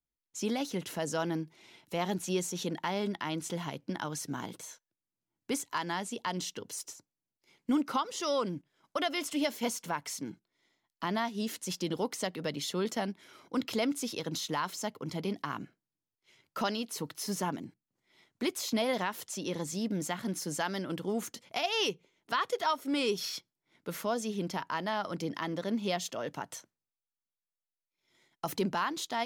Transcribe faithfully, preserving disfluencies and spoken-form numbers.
Sie lächelt versonnen, während sie es sich in allen Einzelheiten ausmalt. Bis Anna sie anstupst. »Nun komm schon! Oder willst du hier festwachsen?« Anna hieft sich den Rucksack über die Schultern und klemmt sich ihren Schlafsack unter den Arm. Conny zuckt zusammen. Blitzschnell rafft sie ihre sieben Sachen zusammen und ruft, »Ey, wartet auf mich!« bevor sie hinter Anna und den anderen herstolpert. Auf dem Bahnsteig